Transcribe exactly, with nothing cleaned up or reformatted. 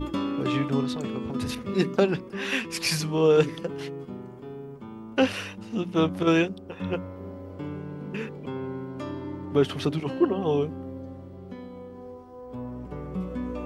J'ai eu une relation avec ma prof d'espagnol. Excuse-moi. Ça me fait un peu rire. Bah je trouve ça toujours cool hein. Ouais.